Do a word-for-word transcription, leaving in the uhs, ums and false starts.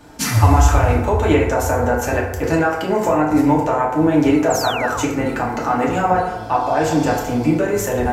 Համաշխարհային փոփը երիտասարդացել է։ Եթե նախկինում ֆանատիզմով տառապում են երիտասարդ աղջիկների կամ տղաների համար, ապա այժմ Ջասթին Բիբերի, Սելենա